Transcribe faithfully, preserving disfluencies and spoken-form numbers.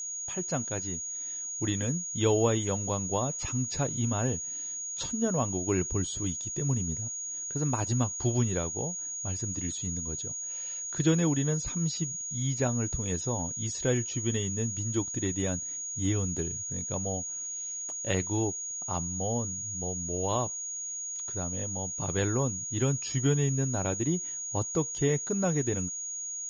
팔 장까지 우리는 여호와의 영광과 장차 임할 천년왕국을 볼 수 있기 때문입니다. 그래서 마지막 부분이라고 말씀드릴 수 있는 거죠. 그 전에 우리는 삼십이 장을 통해서 이스라엘 주변에 있는 민족들에 대한 예언들, 그러니까 뭐 애굽, 암몬, 뭐 모압, 그 다음에 뭐 바벨론, 이런 주변에 있는 나라들이 어떻게 끝나게 되는,